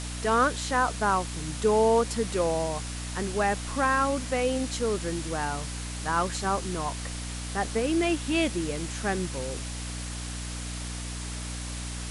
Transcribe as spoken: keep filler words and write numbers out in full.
Dance shalt thou from door to door, and where proud vain children dwell, thou shalt knock, that they may hear thee and tremble.